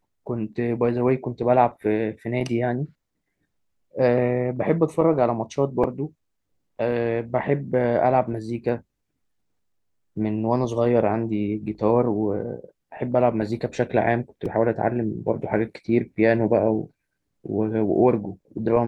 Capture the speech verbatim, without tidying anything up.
كنت باي ذا واي كنت بلعب في في نادي يعني. أه بحب اتفرج على ماتشات برضو. أه بحب العب مزيكا من وانا صغير، عندي جيتار وبحب العب مزيكا بشكل عام. كنت بحاول اتعلم برضو حاجات كتير، بيانو بقى و- و- واورجو ودرامز.